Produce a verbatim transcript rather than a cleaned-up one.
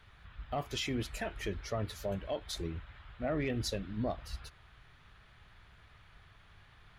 After she was captured trying to find Oxley, Marion sent Mutt to